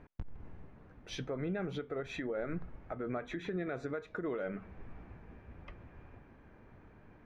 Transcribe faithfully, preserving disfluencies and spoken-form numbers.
Przypominam, że prosiłem, aby Maciusia nie nazywać królem.